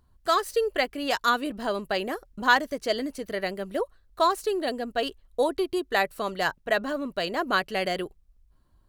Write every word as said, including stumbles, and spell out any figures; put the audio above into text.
Casting ప్రక్రియ ఆవిర్భావం పైన భారత చలనచిత్ర రంగంలో కాస్టింగ్ రంగంపై ఓటీటీ ప్లాట్ఫాంల ప్రభావం పైన మాట్లాడారు.